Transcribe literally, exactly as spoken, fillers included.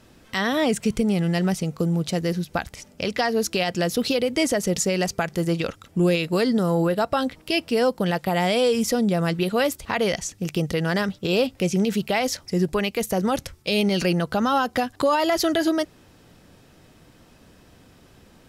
Ah, es que tenían un almacén con muchas de sus partes. El caso es que Atlas sugiere deshacerse de las partes de York. Luego el nuevo Vegapunk, que quedó con la cara de Edison, llama al viejo este, Haredas, el que entrenó a Nami. ¿Eh? ¿Qué significa eso? Se supone que estás muerto. En el reino Kamabaka, Koala hace un resumen